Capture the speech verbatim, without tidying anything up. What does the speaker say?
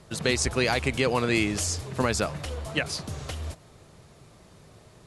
Basically, I could get one of these for myself. Yes.